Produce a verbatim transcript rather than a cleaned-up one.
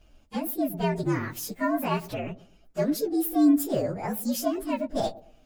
As he is bounding off, she calls after, "Don't you be seen too, else you shan't have a pick."